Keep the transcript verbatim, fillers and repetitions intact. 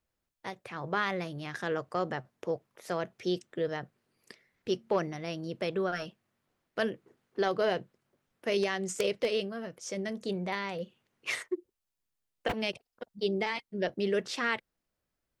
อ่า แถวบ้าน อะไรอย่างเงี้ยค่ะ แล้วก็แบบพกซอสพริก หรือแบบพริกป่น อะไรอย่างงี้ไปด้วย ก็ เราก็แบบพยายามเซฟตัวเองว่าแบบฉันต้องกินได้ ทำไงก็กินได้ แบบมีรสชาติ